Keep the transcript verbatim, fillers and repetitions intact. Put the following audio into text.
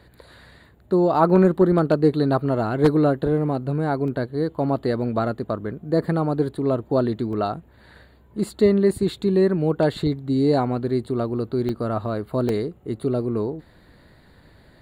তো আগুনের পরিমাণটা দেখলেন আপনারা, রেগুলেটরের মাধ্যমে আগুনটাকে কমাতে এবং বাড়াতে পারবেন। দেখেন আমাদের চুলার কোয়ালিটিগুলা, স্টেনলেস স্টিলের মোটা শিট দিয়ে আমাদের এই চুলাগুলো তৈরি করা হয়, ফলে এই চুলাগুলো